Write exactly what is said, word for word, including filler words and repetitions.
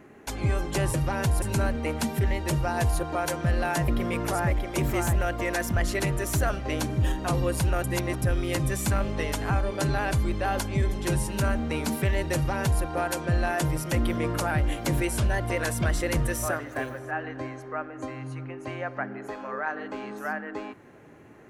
You've just vibes with nothing, feeling the vibes, a part of my life, making me cry, making me if cry. It's nothing, I smash it into something. I was nothing, it turned me into something. Out of my life without you, I'm just nothing. Feeling the vibes, a part of my life, is making me cry. If it's nothing, I smash it into something. All these promises, you can see I practice immoralities, reality.